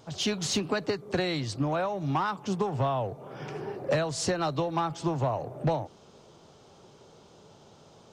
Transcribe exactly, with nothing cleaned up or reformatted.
Artigo cinquenta e três, não é o Marcos Duval, é o senador Marcos Duval. Bom.